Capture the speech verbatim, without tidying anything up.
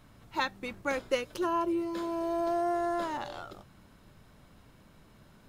Happy birthday, Claudia!